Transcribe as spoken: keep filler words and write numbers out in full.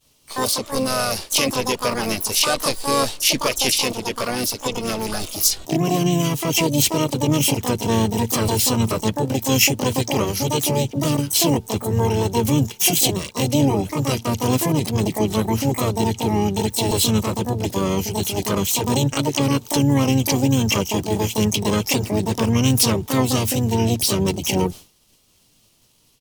că o să pună centre de permanență. Și iată că și pe acest centru de permanență că dumnealui l-a închis. Primăria Minea face disperate demersuri către Direcția de Sănătate Publică și Prefectura Județului, dar se luptă cu morile de vânt, susține edilul. Contactat telefonic, medicul Dragoș Luca, directorul Direcției de Sănătate Publică a Județului Caraș-Severin, a declarat că nu are nicio vină în ceea ce privește închiderea centrului de permanență, cauza fiind lipsa medicilor.